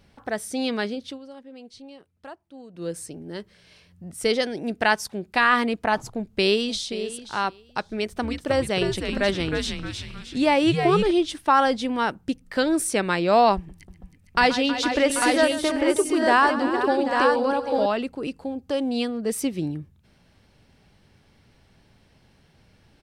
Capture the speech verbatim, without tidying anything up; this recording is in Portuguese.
Pra cima, a gente usa uma pimentinha pra tudo, assim, né? Seja em pratos com carne, pratos com peixes, peixe, a, a pimenta tá muito presente, presente aqui pra gente. Pra gente. E aí, e quando aí... a gente fala de uma picância maior, a gente a precisa a gente ter muito cuidado muito com cuidado, o teor alcoólico e com o tanino desse vinho.